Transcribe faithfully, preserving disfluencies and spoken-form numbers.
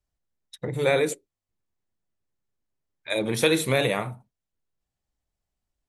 لا لسه. آه، بن شرقي شمالي يا عم.